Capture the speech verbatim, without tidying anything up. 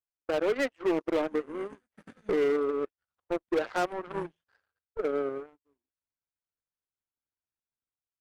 برای جبران این خب به همون روز